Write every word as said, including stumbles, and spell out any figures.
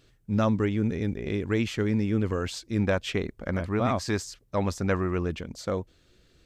number in, in a ratio in the universe in that shape, and it really wow. exists almost in every religion. So